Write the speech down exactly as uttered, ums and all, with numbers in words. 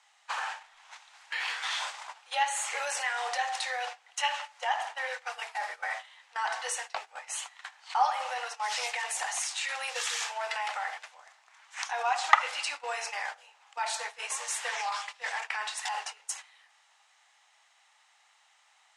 Yes, it was now death to death, death to the Republic everywhere, not to dissenting voice. All England was marching against us. Truly, this was more than I bargained for. I watched my fifty-two boys narrowly, watched their faces, their walk, their unconscious attitudes.